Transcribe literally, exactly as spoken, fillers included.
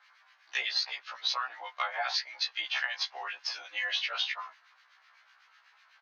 They escape from Zarniwoop by asking to be transported to the nearest restaurant.